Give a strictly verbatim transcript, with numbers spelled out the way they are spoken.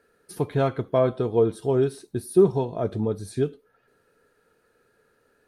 Verkehr gebaute Rolls-Royce ist so hochautomatisiert,